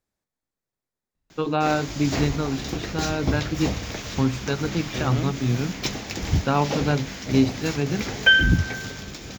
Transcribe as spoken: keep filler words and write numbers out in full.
Dolar birbirlerine alışmışlar. Ben bir de konuştuklarında pek bir Hı şey hı. anlamıyorum. Daha o kadar geliştiremedim.